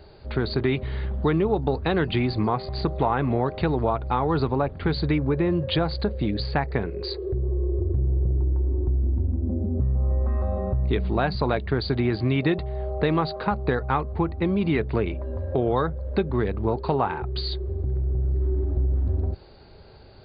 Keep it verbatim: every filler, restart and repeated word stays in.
electricity, renewable energies must supply more kilowatt hours of electricity within just a few seconds. If less electricity is needed, they must cut their output immediately, or the grid will collapse.